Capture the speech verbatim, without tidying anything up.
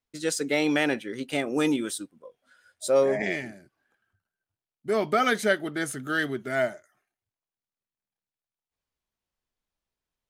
He's just a game manager. He can't win you a Super Bowl. So, man, Bill Belichick would disagree with that.